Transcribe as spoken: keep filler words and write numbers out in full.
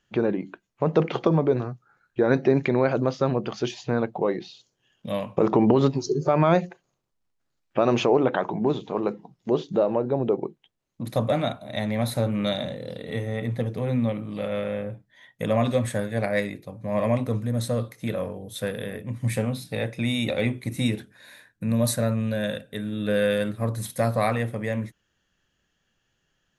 جنريك، فانت بتختار ما بينها. يعني انت يمكن واحد مثلا ما بتغسلش اسنانك كويس، اه. فالكومبوزيت مش هينفع معاك. فانا مش هقول لك على الكومبوزيت، هقول لك بص ده امالجم وده جود. طب انا يعني مثلا، آه، انت بتقول انه ال- آه، الامالجم شغال عادي. طب ما هو الامالجم ليه مساوئ كتير، او سي... مش هنقول سيئات، ليه عيوب كتير. انه مثلا، آه، ال- الهاردنس بتاعته عاليه فبيعمل